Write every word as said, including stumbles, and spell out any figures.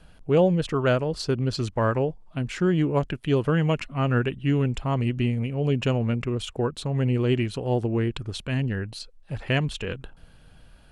"Well, Mister Rattle," said Missus Bartle, "I'm sure you ought to feel very much honored at you and Tommy being the only gentlemen to escort so many ladies all the way to the Spaniards at Hampstead."